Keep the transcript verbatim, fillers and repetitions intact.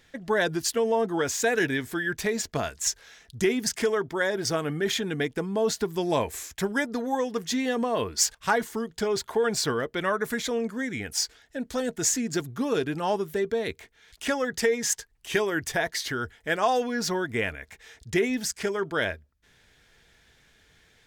bread that's no longer a sedative for your taste buds. Dave's Killer Bread is on a mission to make the most of the loaf, to rid the world of G M Os, high-fructose corn syrup, and artificial ingredients, and plant the seeds of good in all that they bake. Killer taste, killer texture, and always organic. Dave's Killer Bread.